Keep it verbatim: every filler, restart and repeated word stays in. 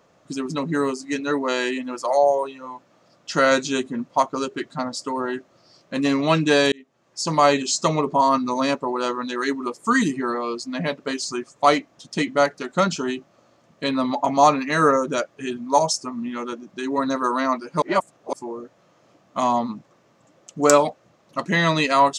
because there was no heroes to get in their way, and it was all, you know, tragic and apocalyptic kind of story. And then one day, somebody just stumbled upon the lamp or whatever, and they were able to free the heroes, and they had to basically fight to take back their country in a, a modern era that had lost them, you know, that they were never around to help for. Um, well, apparently Alex